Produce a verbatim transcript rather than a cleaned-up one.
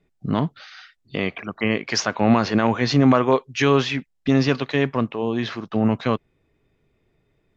¿no? Eh, creo que, que está como más en auge. Sin embargo, yo sí, bien es cierto que de pronto disfruto uno que otro.